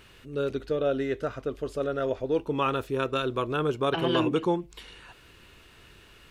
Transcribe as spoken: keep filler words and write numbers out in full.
دكتورة لإتاحة الفرصة لنا وحضوركم معنا في هذا البرنامج. بارك الله بكم.